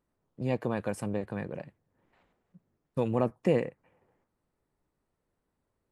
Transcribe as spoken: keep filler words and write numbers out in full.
にひゃくまいからさんびゃくまいぐらいをもらって、